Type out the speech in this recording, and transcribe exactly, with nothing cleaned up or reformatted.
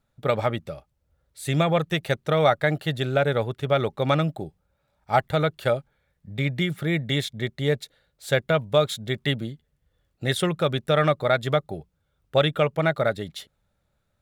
ପ୍ରଭାବିତ, ସୀମାବର୍ତ୍ତୀ କ୍ଷେତ୍ର ଓ ଆକାଂକ୍ଷୀ ଜିଲ୍ଲାରେ ରହୁଥିବା ଲୋକମାନଙ୍କୁ ଆଠ ଲକ୍ଷ DD free dish DTH setup box DTB ନିଃଶୁଳ୍କ ବିତରଣ କରାଯିବାକୁ ପରିକଳ୍ପନା କରାଯାଇଛି ।